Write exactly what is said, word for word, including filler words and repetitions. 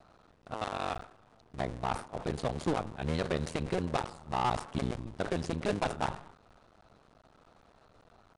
แบ่งบัสออกเป็นสองส่วนอันนี้จะเป็นซิงเกิลบัสบาร์สกีมจะเป็นซิงเกิลบัสบัส